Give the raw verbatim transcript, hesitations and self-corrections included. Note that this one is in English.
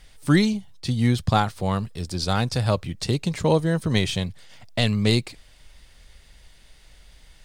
free-to-use platform is designed to help you take control of your information and make